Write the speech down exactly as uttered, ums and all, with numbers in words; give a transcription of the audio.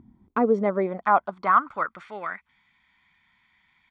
I was never even out of Downport before.